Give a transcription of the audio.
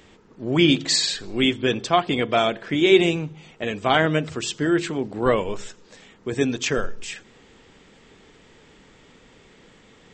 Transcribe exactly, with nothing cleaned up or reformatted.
weeks, we've been talking about creating an environment for spiritual growth within the church.